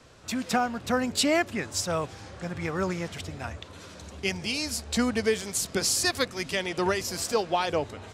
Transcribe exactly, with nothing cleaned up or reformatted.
Two-time returning champions, so going to be a really interesting night. In these two divisions specifically, Kenny, the race is still wide open.